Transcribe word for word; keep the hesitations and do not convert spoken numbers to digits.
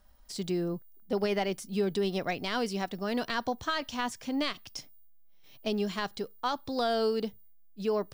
to do the way that it's you're doing it right now is you have to go into Apple Podcasts Connect and you have to upload your